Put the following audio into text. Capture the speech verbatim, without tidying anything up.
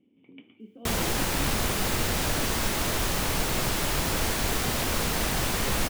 It's all